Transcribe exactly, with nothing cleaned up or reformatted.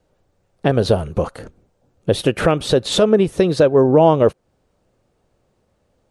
Amazon book. Mister Trump said so many things that were wrong or